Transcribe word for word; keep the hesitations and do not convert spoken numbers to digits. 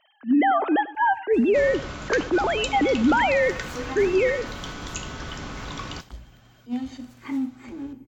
For years, personally and admired for years. Is Hansen.